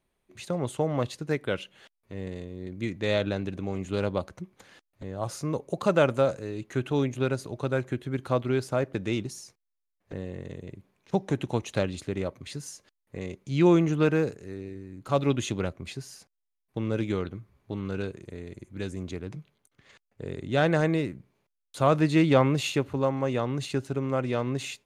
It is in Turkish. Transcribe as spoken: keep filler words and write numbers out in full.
İşte ama son maçta tekrar e, bir değerlendirdim, oyunculara baktım. E, aslında o kadar da e, kötü oyunculara, o kadar kötü bir kadroya sahip de değiliz. E, çok kötü koç tercihleri yapmışız. E, iyi oyuncuları e, kadro dışı bırakmışız. Bunları gördüm. Bunları e, biraz inceledim. E, yani hani sadece yanlış yapılanma, yanlış yatırımlar, yanlış